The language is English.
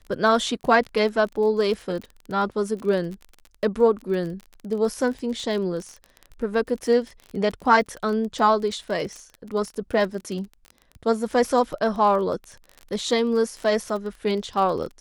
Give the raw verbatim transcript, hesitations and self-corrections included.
But now she quite gave up all effort. Now it was a grin, a broad grin. There was something shameless, provocative in that quite unchildish face. It was depravity. It was the face of a harlot, the shameless face of a French harlot.